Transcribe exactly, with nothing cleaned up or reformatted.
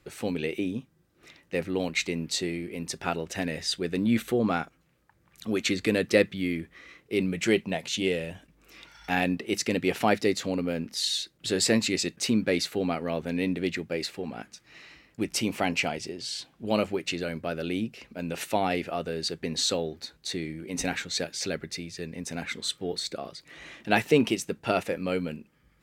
Formula E. They've launched into into paddle tennis with a new format, which is going to debut in Madrid next year. And it's going to be a five-day tournament. So essentially it's a team-based format rather than an individual-based format with team franchises, one of which is owned by the league, and the five others have been sold to international celebrities and international sports stars. And I think it's the perfect moment